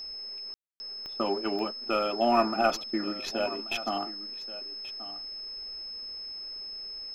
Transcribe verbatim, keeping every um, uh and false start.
So it would, the alarm has to be reset each time.